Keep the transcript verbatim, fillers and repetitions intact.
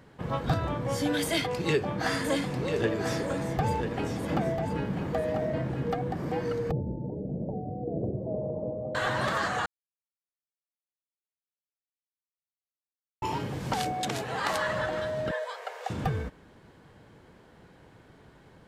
すいません。いえ、いえ、大丈夫です。大丈夫です。